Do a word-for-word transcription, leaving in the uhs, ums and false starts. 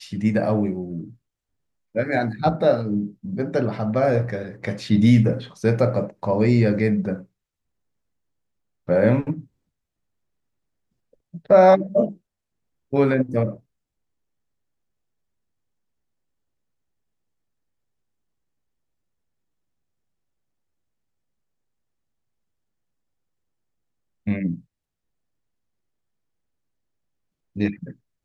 شديدة قوي و... فاهم يعني، حتى البنت اللي حبها ك... كانت شديدة، شخصيتها كانت قوية جدا. فاهم. فقول انت بقى. مم. دي